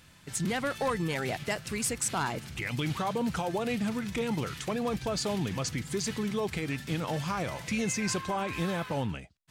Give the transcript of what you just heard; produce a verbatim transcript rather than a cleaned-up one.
It's never ordinary at Bet three sixty-five. Gambling problem? Call one eight hundred gambler. twenty-one plus only. Must be physically located in Ohio. T N C Supply in-app only.